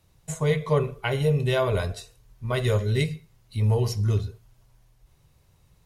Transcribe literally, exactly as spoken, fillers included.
fue con I Am the Avalanche, Major League y Most Blood.